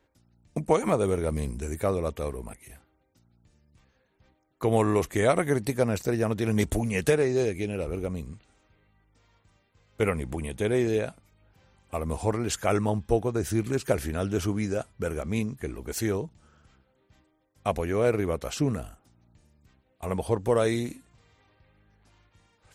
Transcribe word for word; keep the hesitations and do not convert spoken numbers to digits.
Un poema de Bergamín dedicado a la tauromaquia. Como los que ahora critican a Estrella no tienen ni puñetera idea de quién era Bergamín, pero ni puñetera idea, a lo mejor les calma un poco decirles que al final de su vida, Bergamín, que enloqueció, apoyó a Herri Batasuna. A lo mejor por ahí